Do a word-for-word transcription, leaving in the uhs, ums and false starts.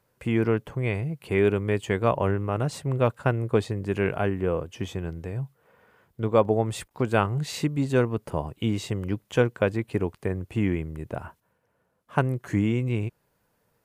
비유를 통해 게으름의 죄가 얼마나 심각한 것인지를 알려주시는데요. 누가복음 십구 장 십이 절부터 이십육 절까지 기록된 비유입니다. 한 귀인이